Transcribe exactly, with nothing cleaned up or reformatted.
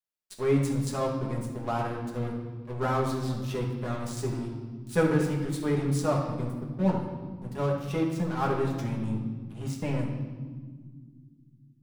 Persuades himself against the latter until it arouses and shakes down the city. So does he persuade himself against the former until it shakes him out of his dreaming, and he stands